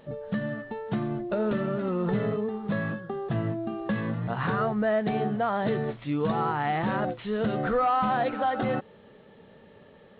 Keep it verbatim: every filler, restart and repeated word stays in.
Oh, how many nights do I have to cry? 'Cause I did